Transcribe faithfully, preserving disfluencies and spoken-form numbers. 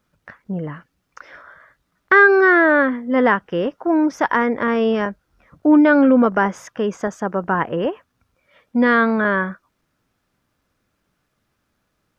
nila. Ang uh, lalaki kung saan ay uh, unang lumabas kaysa sa babae ng uh,